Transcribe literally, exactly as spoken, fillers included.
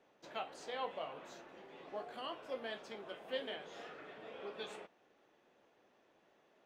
Cup sailboats, we're complementing the finish with this